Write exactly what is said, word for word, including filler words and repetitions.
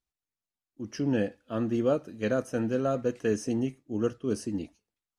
Hutsune handi bat geratzen dela bete ezinik, ulertu ezinik.